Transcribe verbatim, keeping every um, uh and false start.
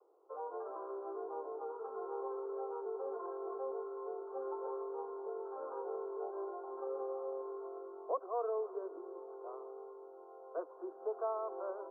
Pod horou je výška, ve vsi štěkáte.